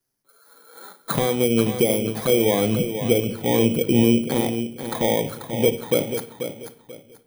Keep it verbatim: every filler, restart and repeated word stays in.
Carmen and John Taiwan then formed a new act called The Quest.